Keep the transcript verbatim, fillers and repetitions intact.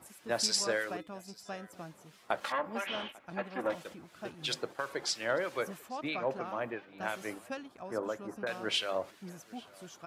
necessarily accomplish. I feel like the, just the perfect scenario, but being open-minded and having, you know, like you said, Rochelle,